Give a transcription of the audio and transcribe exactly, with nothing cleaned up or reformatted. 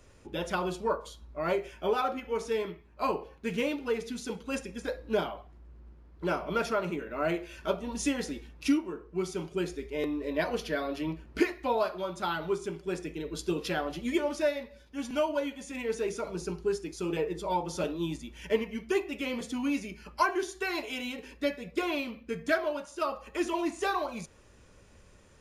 That's how this works, all right? A lot of people are saying, oh, the gameplay is too simplistic. This, that. No. No, I'm not trying to hear it, all right? Uh, seriously, Q*bert was simplistic, and, and that was challenging. Pitfall at one time was simplistic, and it was still challenging. You get what I'm saying? There's no way you can sit here and say something is simplistic so that it's all of a sudden easy. And if you think the game is too easy, understand, idiot, that the game, the demo itself, is only set on easy.